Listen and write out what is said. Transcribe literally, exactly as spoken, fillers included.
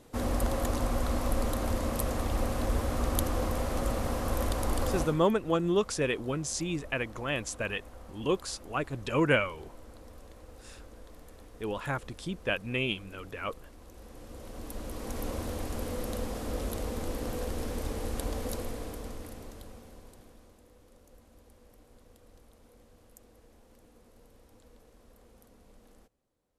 It says the moment one looks at it, one sees at a glance that it looks like a dodo. It will have to keep that name, no doubt.